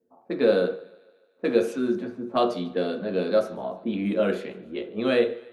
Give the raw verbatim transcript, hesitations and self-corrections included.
这个这个是就是超级的那个叫什么地狱二选一耶，因为